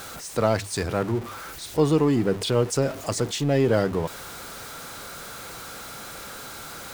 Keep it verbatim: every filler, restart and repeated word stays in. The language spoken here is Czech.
Strážci hradu spozorují vetřelce a začínají reagovat.